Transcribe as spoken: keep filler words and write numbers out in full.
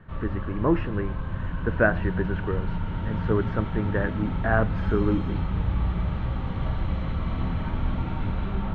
physically, emotionally, the faster your business grows. And so it's something that we absolutely